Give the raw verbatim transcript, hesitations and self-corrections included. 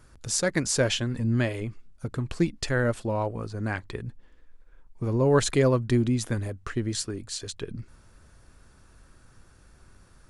The second session in May, a complete tariff law was enacted, with a lower scale of duties than had previously existed.